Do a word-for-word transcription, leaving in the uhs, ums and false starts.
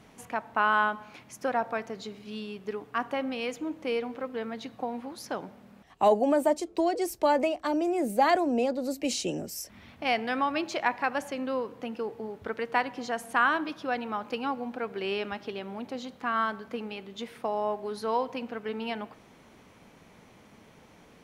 Escapar, estourar a porta de vidro, até mesmo ter um problema de convulsão. Algumas atitudes podem amenizar o medo dos bichinhos. É, normalmente acaba sendo, tem que o, o proprietário que já sabe que o animal tem algum problema, que ele é muito agitado, tem medo de fogos ou tem probleminha no